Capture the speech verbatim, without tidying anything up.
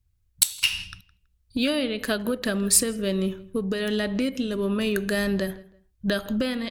Yoweri Kaguta Museveni obedo ladit lobo me Uganda dok bene